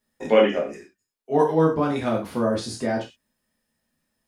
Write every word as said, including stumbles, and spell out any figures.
Bunny hug. Or or bunny hug for our Saskatchewan